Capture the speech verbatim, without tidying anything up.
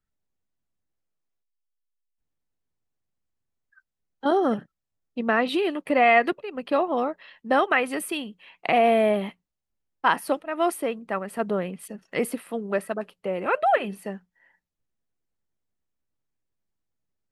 Ah, imagino, credo, prima, que horror. Não, mas assim, é, passou pra você então essa doença, esse fungo, essa bactéria. É uma doença.